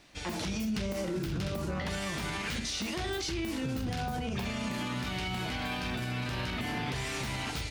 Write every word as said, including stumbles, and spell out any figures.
呆れるほど信じるのに